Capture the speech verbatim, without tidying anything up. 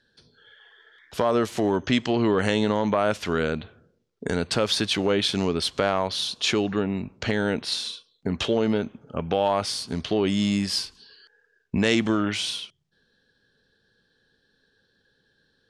Father, for people who are hanging on by a thread in a tough situation with a spouse, children, parents, employment, a boss, employees, neighbors,